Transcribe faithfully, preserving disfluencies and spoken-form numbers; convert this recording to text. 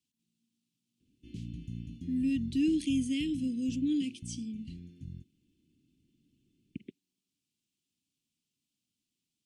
Le deux réserve rejoint l'active.